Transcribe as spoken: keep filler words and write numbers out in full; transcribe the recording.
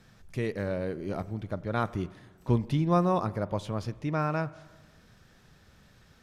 che eh, appunto i campionati continuano anche la prossima settimana.